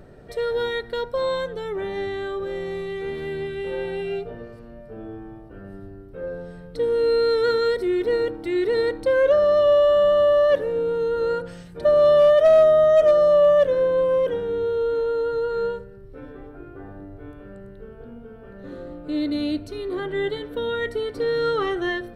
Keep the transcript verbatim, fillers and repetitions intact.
to work upon the railway. Do do do do do do do. In eighteen forty-two I left